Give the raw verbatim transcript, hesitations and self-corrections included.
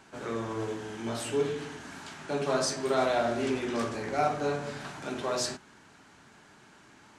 măsuri pentru asigurarea liniilor de gardă, pentru asigurarea